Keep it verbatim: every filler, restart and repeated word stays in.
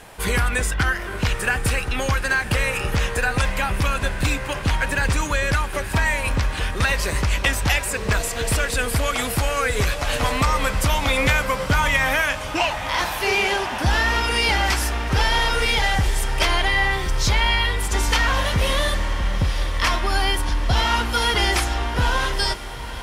Here on this earth, did I take more than I gave? Did I look out for the people, or did I do it all for fame? Legend is Exodus, searching for euphoria. My mama told me never bow your head. Whoa. I feel glorious, glorious. Got a chance to start again. I was born for this, born for